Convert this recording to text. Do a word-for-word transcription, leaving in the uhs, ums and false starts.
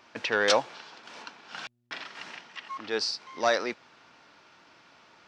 material and just lightly